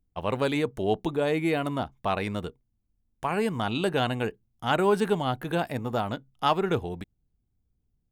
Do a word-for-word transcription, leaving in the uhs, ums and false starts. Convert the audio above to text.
അവർ വലിയ പോപ്പ് ഗായികയാണെന്നാ പറയുന്നത്, പഴയ നല്ല ഗാനങ്ങൾ അരോചകമാക്കുക എന്നതാണ് അവരുടെ ഹോബി.